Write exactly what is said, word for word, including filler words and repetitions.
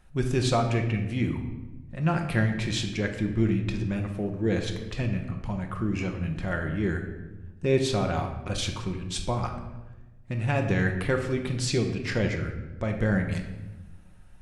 With this object in view, and not caring to subject their booty to the manifold risk attendant upon a cruise of an entire year, they had sought out a secluded spot, and had there carefully concealed the treasure by burying it.